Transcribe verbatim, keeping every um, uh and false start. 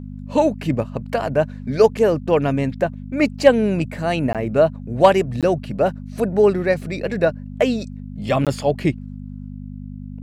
ꯍꯧꯈꯤꯕ ꯍꯞꯇꯥꯗ ꯂꯣꯀꯦꯜ ꯇꯣꯔꯅꯥꯃꯦꯟꯠꯇ ꯃꯤꯆꯪ-ꯃꯤꯈꯥꯏ ꯅꯥꯏꯕ ꯋꯥꯔꯦꯞ ꯂꯧꯈꯤꯕ ꯐꯨꯠꯕꯣꯜ ꯔꯦꯐ꯭ꯔꯤ ꯑꯗꯨꯗ ꯑꯩ ꯌꯥꯝꯅ ꯁꯥꯎꯈꯤ ꯫